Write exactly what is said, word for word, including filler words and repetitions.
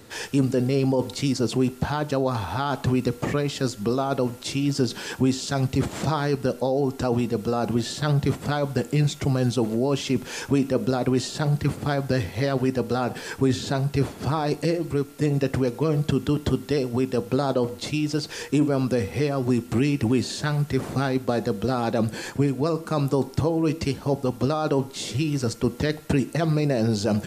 In the name of Jesus, we purge our heart with the precious blood of Jesus. We sanctify the altar with the blood. We sanctify the instruments of worship with the blood. We sanctify the hair with the blood. We sanctify everything that we're going to do today with the blood of Jesus. Even the hair we breathe, we sanctify by the blood. Um, we welcome the authority of the blood of Jesus to take preeminence um,